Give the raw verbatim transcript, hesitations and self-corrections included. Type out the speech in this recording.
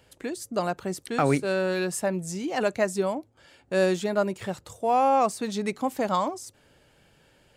Plus, dans la presse plus, ah oui. euh, le samedi, à l'occasion. Euh, je viens d'en écrire trois. Ensuite, j'ai des conférences.